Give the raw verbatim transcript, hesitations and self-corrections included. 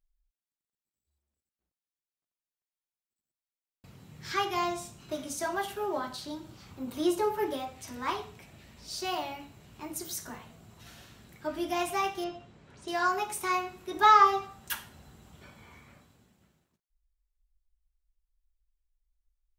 Hi guys, thank you so much for watching, and please don't forget to like, share, and subscribe. Hope you guys like it. See you all next time. Goodbye!